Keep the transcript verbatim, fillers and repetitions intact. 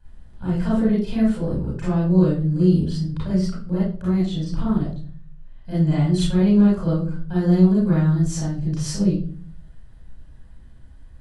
I covered it carefully with dry wood and leaves and placed wet branches upon it, and then, spreading my cloak, I lay on the ground and sank into sleep.